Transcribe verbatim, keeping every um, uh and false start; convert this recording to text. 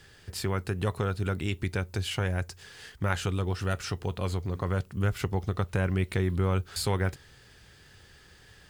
Szóval te gyakorlatilag épített egy saját másodlagos webshopot azoknak a webshopoknak a termékeiből szolgált.